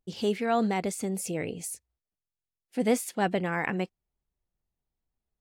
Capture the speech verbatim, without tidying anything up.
Behavioral Medicine series. For this webinar, I'm